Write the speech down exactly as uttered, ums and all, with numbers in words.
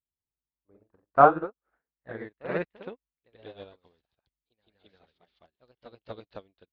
Voy a intentarlo. Ya que está esto, le voy a dar a comenzar. Y nada, falla. Lo que estaba intentando